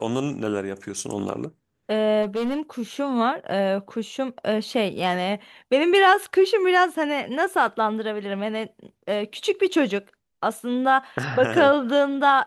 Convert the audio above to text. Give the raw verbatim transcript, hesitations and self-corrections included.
Onun neler yapıyorsun onlarla? Ee, benim kuşum var. Ee, kuşum e, şey yani benim biraz kuşum biraz hani nasıl adlandırabilirim? Hani e, küçük bir çocuk. Aslında bakıldığında